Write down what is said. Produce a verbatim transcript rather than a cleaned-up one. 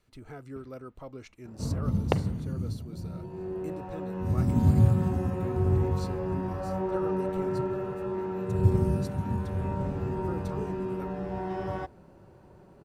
to have your letter published in Cerebus. Cerebus was an uh, independent black and white magazine who was thoroughly canceled for a time. You know,